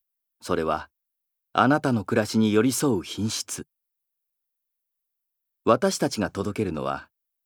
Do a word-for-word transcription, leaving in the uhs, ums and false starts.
それはあなたの暮らしに寄り添う品質。私たちが届けるのは